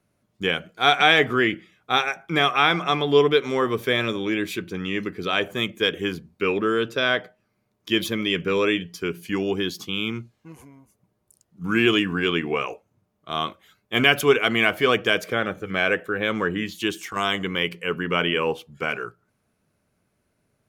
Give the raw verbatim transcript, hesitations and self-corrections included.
Yeah, I, I agree. Uh, now, I'm I'm a little bit more of a fan of the leadership than you because I think that his builder attack gives him the ability to fuel his team mm-hmm. really, really well. Um, and that's what – I mean, I feel like that's kind of thematic for him where he's just trying to make everybody else better.